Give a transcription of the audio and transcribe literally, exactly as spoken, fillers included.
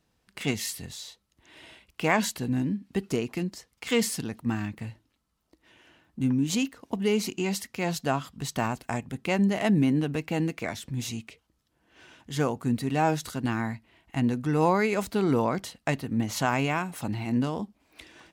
Christus. Kerstenen betekent christelijk maken. De muziek op deze eerste kerstdag bestaat uit bekende en minder bekende kerstmuziek. Zo kunt u luisteren naar And the Glory of the Lord uit de Messiah van Hendel,